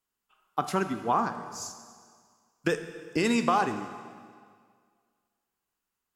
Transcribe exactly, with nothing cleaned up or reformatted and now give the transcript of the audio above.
I'm trying to be wise. That anybody